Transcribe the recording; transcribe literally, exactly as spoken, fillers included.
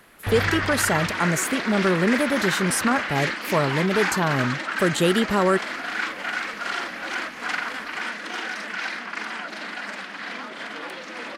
fifty percent on the Sleep Number limited edition smart bed for a limited time. For J D Power